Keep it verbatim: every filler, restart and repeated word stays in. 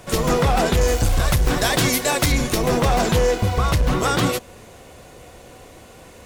Daddy, daddy, come on,